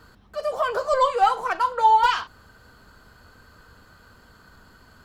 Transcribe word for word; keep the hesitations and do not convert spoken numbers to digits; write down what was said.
ก็ทุกคนเขาก็รู้อยู่ว่าขวัญต้องดูอะ